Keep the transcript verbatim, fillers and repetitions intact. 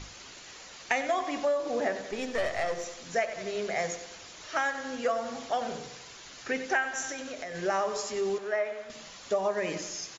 I know people who have been the exact name as Han Yong Hong, Pritam Singh and Lau Siu Lang Doris.